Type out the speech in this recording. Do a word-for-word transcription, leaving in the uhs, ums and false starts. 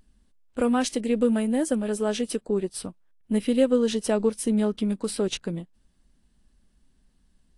Промажьте грибы майонезом и разложите курицу. На филе выложите огурцы мелкими кусочками.